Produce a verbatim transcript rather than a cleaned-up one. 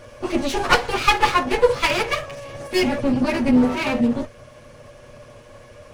ممكن تشوف اكتر حد حبيته في حياتك سابك لمجرد انه تعب من